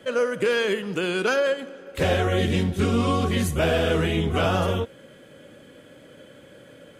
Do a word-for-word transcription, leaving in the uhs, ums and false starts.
sailor gained the day, carried him to his burying ground.